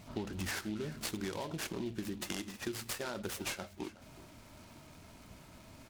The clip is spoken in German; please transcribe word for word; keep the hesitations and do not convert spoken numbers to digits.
wurde die Schule zur Georgischen Universität für Sozialwissenschaften.